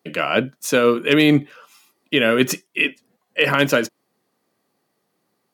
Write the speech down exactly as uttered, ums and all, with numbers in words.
God. So, I mean, you know, it's, it, hindsight's